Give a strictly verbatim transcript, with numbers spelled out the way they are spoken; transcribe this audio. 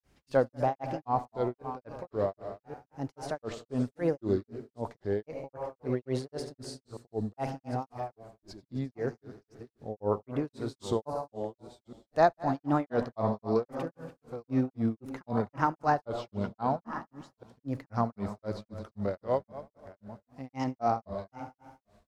He starts backing off the rock and he starts spin freely. Okay. The resistance for backing off is easier or reduces. So at that point, you know you're at the bottom of the lifter. You you count how flat you went out. You count how many flats you come back up. And uh,